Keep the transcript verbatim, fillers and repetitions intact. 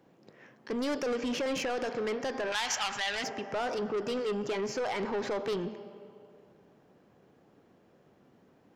A new television show documented the lives of various people, including Lim Tian Soo and Ho Sou Ping.